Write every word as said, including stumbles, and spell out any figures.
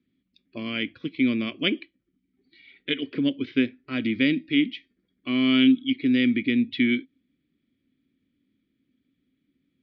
by clicking on that link. It'll come up with the Add Event page, and you can then begin to